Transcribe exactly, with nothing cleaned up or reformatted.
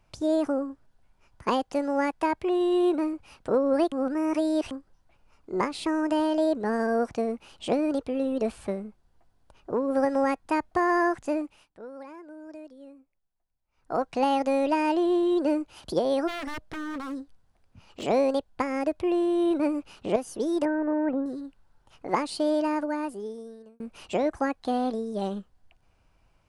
Pierrot, prête-moi ta plume pour écrire un rire. Ma chandelle est morte, je n'ai plus de feu. Ouvre-moi ta porte, pour l'amour de Dieu. Au clair de la lune, Pierrot répondit. Je n'ai pas de plume, je suis dans mon lit. Va chez la voisine, je crois qu'elle y est.